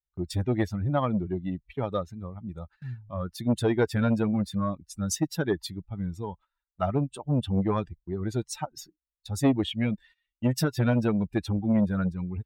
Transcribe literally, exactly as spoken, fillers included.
그 제도 개선을 해나가는 노력이 필요하다 생각을 합니다. 음. 어, 지금 저희가 재난지원금을 지난, 지난 세 차례 지급하면서 나름 조금 정교화됐고요. 그래서 차, 자세히 보시면 일 차 재난지원금 때 전국민 재난지원금을